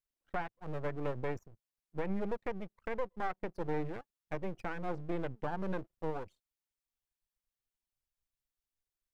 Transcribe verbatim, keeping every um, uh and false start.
track on a regular basis. When you look at the credit markets of Asia, I think China has been a dominant force